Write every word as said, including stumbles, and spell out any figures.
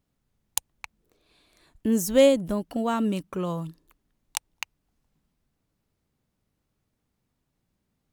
Nzue dɔ̃ku wamɛklɔ.